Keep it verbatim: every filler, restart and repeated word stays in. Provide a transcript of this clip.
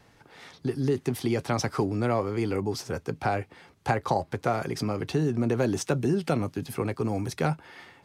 L- lite fler transaktioner av villor och bostadsrätter per, per capita liksom över tid. Men det är väldigt stabilt annat utifrån ekonomiska